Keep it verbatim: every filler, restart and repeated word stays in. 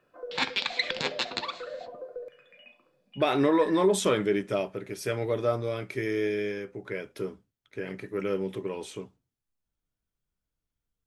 Ma non lo, non lo so in verità, perché stiamo guardando anche Phuket, che anche quello è molto grosso.